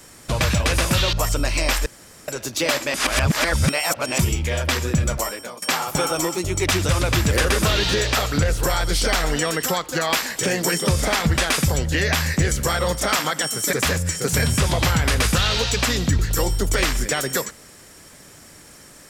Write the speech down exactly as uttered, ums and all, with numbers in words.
There's another bust in the hands. It's a jam, man. Air from the app, and that got music in the party, don't stop. Feel the movie, you can choose on a beat. Everybody get up, let's ride and shine. We on the clock, y'all. Can't waste no time. We got the phone, yeah. It's right on time. I got the success, the sense on my mind, and the grind will continue. Go through phases, gotta go.